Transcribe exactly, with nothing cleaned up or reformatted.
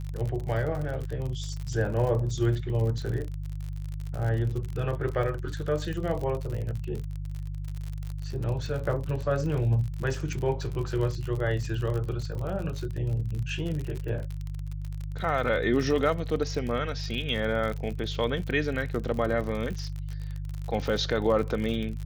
é um pouco maior, né? Ela tem uns dezenove, dezoito quilômetros ali. Aí eu tô dando uma preparada, por isso que eu tava sem jogar bola também, né? Porque senão você acaba que não faz nenhuma. Mas futebol que você falou que você gosta de jogar aí, você joga toda semana ou você tem um, um time? O que que é? Cara, eu jogava toda semana, sim, era com o pessoal da empresa, né, que eu trabalhava antes. Confesso que agora também